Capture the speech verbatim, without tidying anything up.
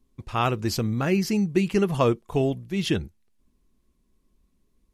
part of this amazing beacon of hope called Vision.